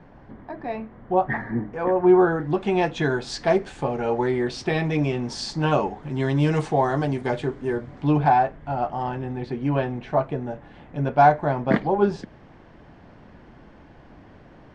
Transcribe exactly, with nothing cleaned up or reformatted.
Okay. Well, we were looking at your Skype photo where you're standing in snow and you're in uniform and you've got your, your blue hat uh, on, and there's a U N truck in the in the background. But what was